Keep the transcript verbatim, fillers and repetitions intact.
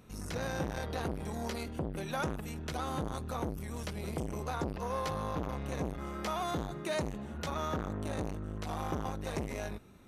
Said that you do me, your love it can't confuse me. You are okay, okay, okay, okay.